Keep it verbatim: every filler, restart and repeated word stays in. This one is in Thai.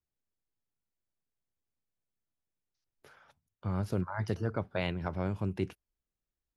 อ๋อส่วนมากจะเที่ยวกับแฟนครับเพราะเป็นคนติด